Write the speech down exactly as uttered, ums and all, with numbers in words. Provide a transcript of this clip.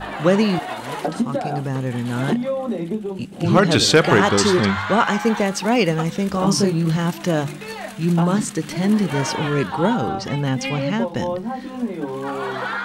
Whether you're talking about it or not, you, you hard to separate those to, things. Well, I think that's right, and I think also you have to, you must attend to this or it grows, and that's what happened.